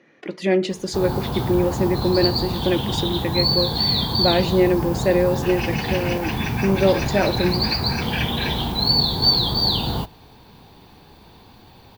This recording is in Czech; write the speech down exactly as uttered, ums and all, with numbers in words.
protože oni často jsou jako vtipní vlastně ty kombinace, že to nepůsobí tak jako vážně nebo seriózně, tak uh, mluvil třeba o tom.